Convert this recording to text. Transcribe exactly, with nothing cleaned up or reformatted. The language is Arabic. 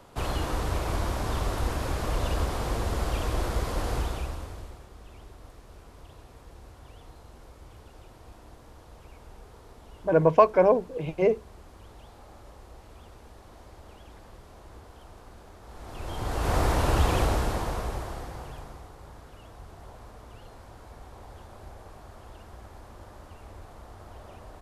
ما انا بفكر اهو ايه.